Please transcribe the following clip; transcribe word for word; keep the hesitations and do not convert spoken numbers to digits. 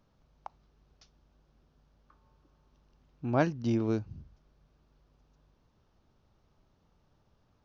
мальдивы